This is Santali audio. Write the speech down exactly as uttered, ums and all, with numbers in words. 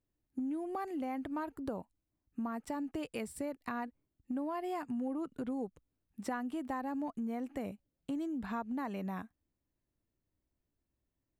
ᱧᱩᱢᱟᱱ ᱞᱮᱱᱰᱢᱟᱨᱠ ᱫᱚ ᱢᱟᱪᱟᱱᱛᱮ ᱮᱥᱮᱫ ᱟᱨ ᱱᱚᱣᱟ ᱨᱮᱭᱟᱜ ᱢᱩᱲᱩᱫ ᱨᱩᱯ ᱡᱟᱸᱜᱮ ᱫᱟᱨᱟᱢᱚᱜ ᱧᱮᱞᱛᱮ ᱤᱧᱤᱧ ᱵᱷᱟᱵᱽᱱᱟ ᱞᱮᱱᱟ ᱾